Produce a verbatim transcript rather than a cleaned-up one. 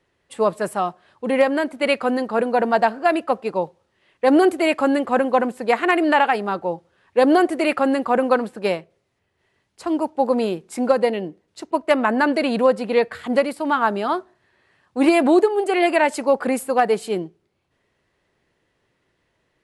주옵소서. 우리 렘넌트들이 걷는 걸음걸음마다 흑암이 꺾이고 렘넌트들이 걷는 걸음걸음 속에 하나님 나라가 임하고 렘넌트들이 걷는 걸음걸음 속에 천국 복음이 증거되는 축복된 만남들이 이루어지기를 간절히 소망하며 우리의 모든 문제를 해결하시고 그리스도가 되신